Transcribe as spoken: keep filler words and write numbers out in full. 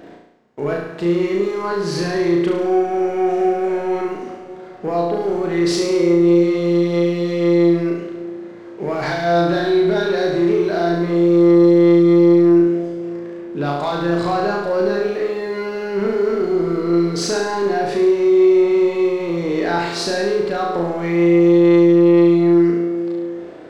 والتين والزيتون وطور سينين وهذا البلد الأمين لقد خلقنا الإنسان في أحسن تقويم